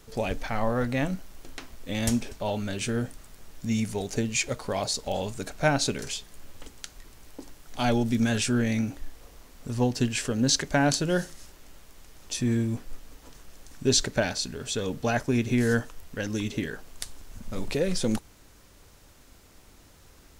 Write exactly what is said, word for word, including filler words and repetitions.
apply power again, and I'll measure the voltage across all of the capacitors. I will be measuring the voltage from this capacitor to this capacitor. So black lead here, red lead here. Okay, so I'm